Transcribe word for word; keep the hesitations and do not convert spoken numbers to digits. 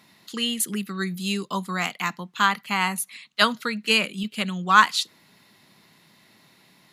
please leave a review over at Apple Podcasts. Don't forget, you can watch